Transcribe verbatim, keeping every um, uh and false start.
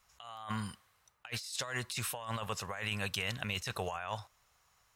um, I started to fall in love with writing again. I mean, it took a while.